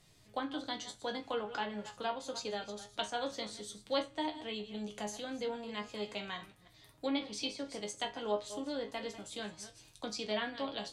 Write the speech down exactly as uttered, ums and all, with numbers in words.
¿Cuántos ganchos pueden colocar en los clavos oxidados basados en su supuesta reivindicación de un linaje de caimán? Un ejercicio que destaca lo absurdo de tales nociones, considerando las